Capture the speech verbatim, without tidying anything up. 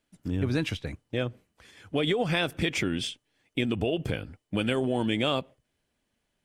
Yeah. It was interesting. Yeah. Well, you'll have pitchers in the bullpen when they're warming up